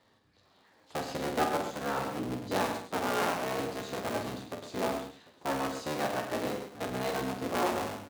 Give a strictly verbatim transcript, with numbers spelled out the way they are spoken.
Facilitar personal i mitjans per a la realització de les inspeccions quan els siga requerit de manera motivada.